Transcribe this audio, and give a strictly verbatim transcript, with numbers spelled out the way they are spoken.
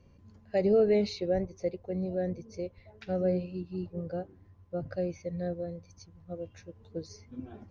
Hariho benshi banditse ariko ntibanditse nk'abahinga, bakahise n'abanditse nk'abacukuzi.